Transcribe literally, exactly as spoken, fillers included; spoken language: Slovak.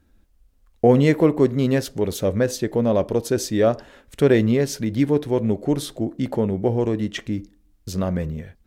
O niekoľko dní neskôr sa v meste konala procesia, v ktorej niesli divotvornú kurskú ikonu Bohorodičky znamenie.